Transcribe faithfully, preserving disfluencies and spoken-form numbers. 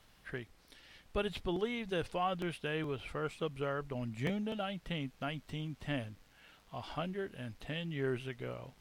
tree. But it's believed that Father's Day was first observed on June the nineteenth, nineteen ten, one hundred ten years ago.